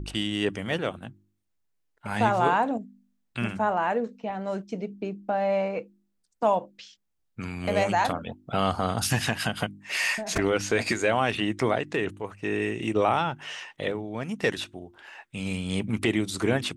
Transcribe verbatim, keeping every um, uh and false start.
que é bem melhor, né? Me Aí vou. falaram, me Hum, falaram que a noite de pipa é top. É muito, verdade? amigo. Aham. Se você quiser um agito, vai ter, porque e lá é o ano inteiro, tipo, em, em períodos grandes.